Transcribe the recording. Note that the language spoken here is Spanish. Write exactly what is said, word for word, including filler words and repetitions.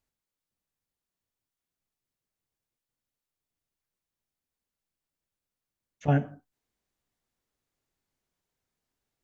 Fa-